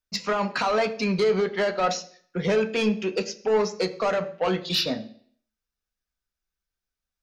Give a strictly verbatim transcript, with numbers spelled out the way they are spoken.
from collecting debut records to helping to expose a corrupt politician.